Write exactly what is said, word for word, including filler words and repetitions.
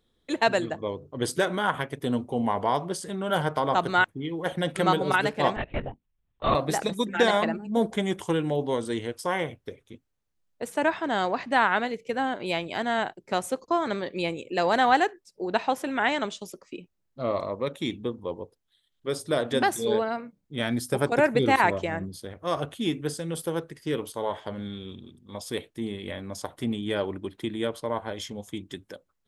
الهبل ده. بالضبط، بس لا ما حكيت انه نكون مع بعض، بس انه نهت علاقتها فيه واحنا نكمل ما هو معنى اصدقاء. كلامها كده. اه بس لقدام ممكن يدخل الموضوع زي هيك. صحيح بتحكي. الصراحة أنا واحدة عملت كده، يعني أنا كثقة أنا يعني لو أنا ولد وده حاصل معايا أنا مش هثق فيه. اه اه اكيد بالضبط. بس لا جد بس و... يعني استفدت كثير بتاعك يعني. من اه اكيد، بس انه استفدت كثير بصراحة من نصيحتي، يعني نصحتيني اياه واللي قلتي لي اياه، بصراحة اشي مفيد جدا.